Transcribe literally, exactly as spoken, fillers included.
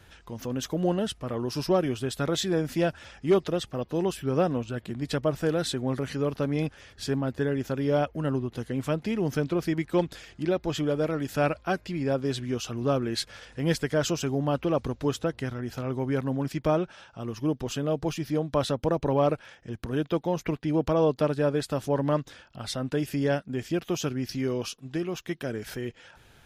con zonas comunes para los usuarios de esta residencia y otras para todos los ciudadanos, ya que en dicha parcela, según el regidor, también se materializaría una ludoteca infantil, un centro cívico y la posibilidad de realizar actividades biosaludables. En este caso, según Mato, la propuesta que realizará el gobierno municipal a los grupos en la oposición pasa por aprobar el proyecto constructivo para dotar ya de esta forma a Santa Icía de ciertos servicios de los que carece.